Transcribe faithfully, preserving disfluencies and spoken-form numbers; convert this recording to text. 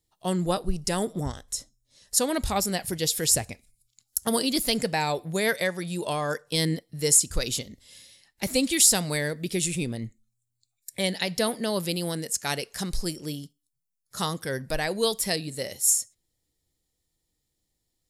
on what we don't want. So I want to pause on that for just for a second. I want you to think about wherever you are in this equation. I think you're somewhere because you're human. And I don't know of anyone that's got it completely conquered, but I will tell you this.